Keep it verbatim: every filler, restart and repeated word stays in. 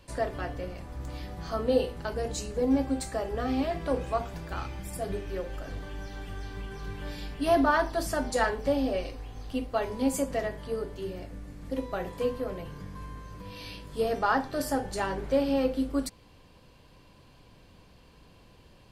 कर पाते हैं। हमें अगर जीवन में कुछ करना है तो वक्त का सदुपयोग करो। यह बात तो सब जानते हैं कि पढ़ने से तरक्की होती है, फिर पढ़ते क्यों नहीं। यह बात तो सब जानते हैं कि कुछ